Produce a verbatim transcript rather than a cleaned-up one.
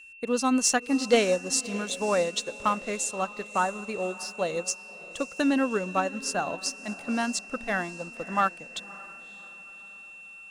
It was on the second day of the steamer's voyage that Pompey selected five of the old slaves, took them in a room by themselves, and commenced preparing them for the market.